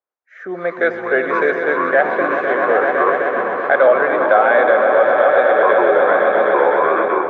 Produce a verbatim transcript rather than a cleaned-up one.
Shoemaker's predecessor, Captain Shepherd, had already died and was not eligible for the rank.